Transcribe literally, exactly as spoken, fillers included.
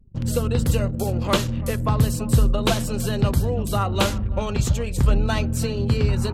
So this dirt won't hurt if I listen to the lessons and the rules I learned on these streets for nineteen years.